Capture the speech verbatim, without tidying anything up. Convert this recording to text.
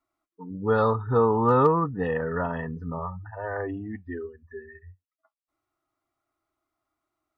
Well, hello there, Ryan's mom. How are you doing today?